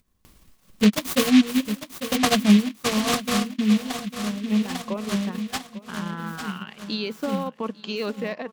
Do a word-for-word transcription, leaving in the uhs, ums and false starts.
Melancólica. Ah, ¿y eso por qué? O sea,